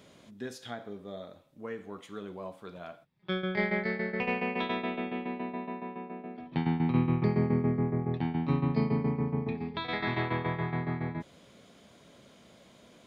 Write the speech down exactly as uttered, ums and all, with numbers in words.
this type of uh, wave works really well for that.